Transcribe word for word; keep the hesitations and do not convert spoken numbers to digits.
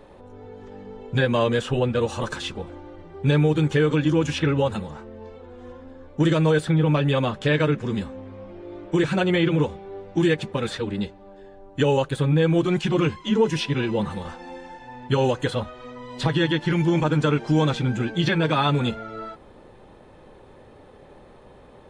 내 마음의 소원대로 허락하시고 내 모든 계획을 이루어 주시기를 원하노라. 우리가 너의 승리로 말미암아 계가를 부르며 우리 하나님의 이름으로 우리의 깃발을 세우리니 여호와께서 내 모든 기도를 이루어 주시기를 원하노라. 여호와께서 자기에게 기름 부음 받은 자를 구원하시는 줄 이제 내가 아노니